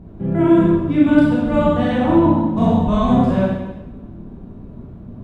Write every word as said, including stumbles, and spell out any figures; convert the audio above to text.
You must have brought that on, on, on.